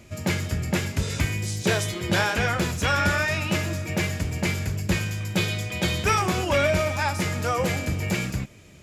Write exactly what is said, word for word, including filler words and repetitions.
It's just a matter of time. The whole world has to know.